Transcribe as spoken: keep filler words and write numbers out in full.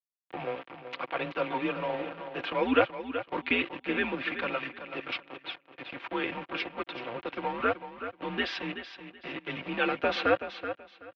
como aparenta el gobierno de Extremadura, porque debe modificar la ley de presupuestos. Es decir, fue en un presupuesto de la Junta de Extremadura donde se eh, elimina la tasa